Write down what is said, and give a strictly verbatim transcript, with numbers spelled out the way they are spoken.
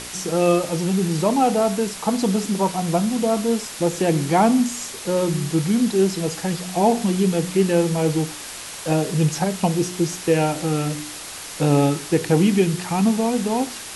äh, also wenn du im Sommer da bist, kommt so ein bisschen drauf an, wann du da bist. Was ja ganz äh, berühmt ist, und das kann ich auch nur jedem empfehlen, der mal so äh, in dem Zeitraum ist, ist der, äh, äh, der Caribbean Carnival dort.